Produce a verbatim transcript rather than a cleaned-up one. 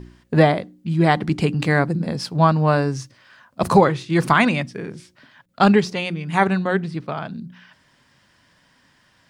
that you had to be taken care of in this. One was, of course, your finances, understanding, having an emergency fund.